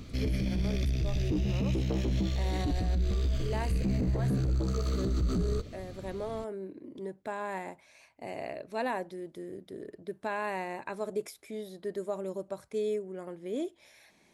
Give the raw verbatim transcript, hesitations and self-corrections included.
C'est vraiment le sport les dimanches. Euh, là, c'est, pour moi, c'est quelque chose de euh, vraiment ne pas, euh, voilà, de de de de pas euh, avoir d'excuses de devoir le reporter ou l'enlever.